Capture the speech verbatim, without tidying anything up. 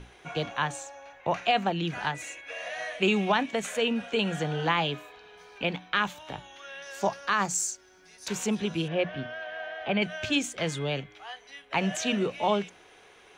get us or ever leave us. They want the same things in life and after for us to simply be happy and at peace as well, until we all